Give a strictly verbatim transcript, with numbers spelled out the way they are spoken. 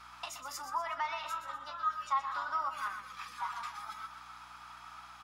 subuh-subuh dia balik jadi satu tu. Ha.